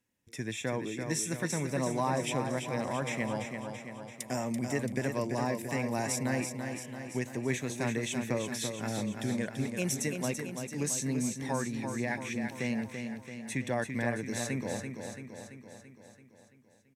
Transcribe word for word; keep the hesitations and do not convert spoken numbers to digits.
to the show. To the show. This is the first time we've done a live show directly on our channel. Um, we did a bit of a live thing last night with the Wish List Foundation folks, um, doing an instant like listening party reaction thing to Dark Matter, the single.